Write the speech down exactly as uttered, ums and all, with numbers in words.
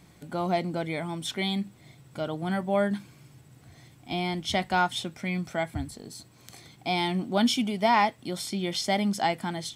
Go ahead and go to your home screen, go to Winterboard, and check off Supreme Preferences. And once you do that, you'll see your settings icon is